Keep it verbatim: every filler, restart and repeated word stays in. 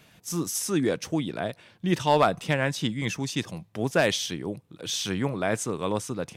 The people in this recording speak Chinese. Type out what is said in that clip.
自四月初以来，立陶宛天然气运输系统不再使用使用来自俄罗斯的天